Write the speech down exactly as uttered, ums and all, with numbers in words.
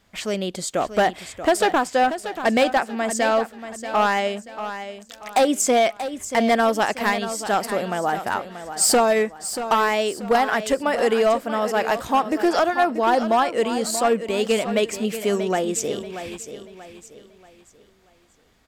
actually need to stop. But pesto pasta, I made that for myself. I ate it, and then I was like, okay, I need to start sorting my life out. So I went, I took my hoodie off, and I was like, I can't, because I don't know why my hoodie is so big and it makes me feel lazy.